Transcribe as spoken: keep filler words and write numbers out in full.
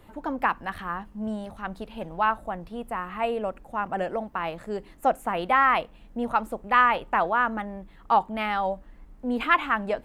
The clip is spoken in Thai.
ผู้กำกับนะคะมีความคิดเห็นว่าควรที่จะให้ลดความ alert ลงไปคือสดใสได้มีความสุขได้แต่ว่ามันออกแนวมีท่าทางเยอะ